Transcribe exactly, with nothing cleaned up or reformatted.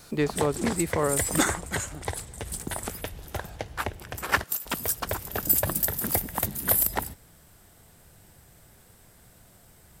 This was easy for us.